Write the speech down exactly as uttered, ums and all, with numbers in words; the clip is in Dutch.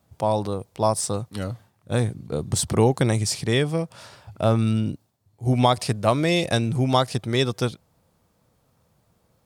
bepaalde plaatsen ja. hey, besproken en geschreven. Um, hoe maak je dat mee en hoe maak je het mee dat er